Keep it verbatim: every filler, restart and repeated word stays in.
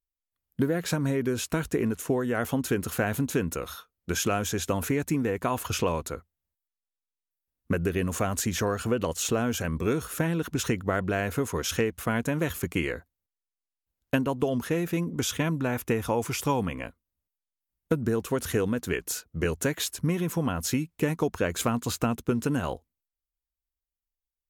De werkzaamheden starten in het voorjaar van twintig vijfentwintig. De sluis is dan veertien weken afgesloten. Met de renovatie zorgen we dat sluis en brug veilig beschikbaar blijven voor scheepvaart en wegverkeer. En dat de omgeving beschermd blijft tegen overstromingen. Het beeld wordt geel met wit. Beeldtekst, meer informatie, kijk op rijkswaterstaat punt n l.